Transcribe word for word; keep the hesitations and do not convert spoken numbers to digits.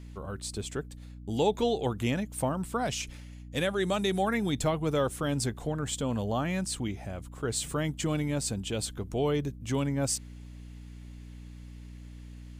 Arts District. Local, organic, farm fresh. And every Monday morning, we talk with our friends at Cornerstone Alliance. We have Chris Frank joining us and Jessica Boyd joining us.